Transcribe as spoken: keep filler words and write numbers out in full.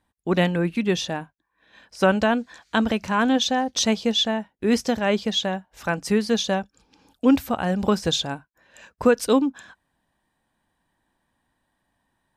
oder nur jüdischer, sondern amerikanischer, tschechischer, österreichischer, französischer und vor allem russischer. Kurzum,